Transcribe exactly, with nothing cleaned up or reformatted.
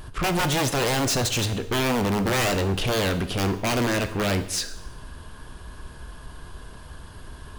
Privileges their ancestors had earned in blood and care became automatic rights.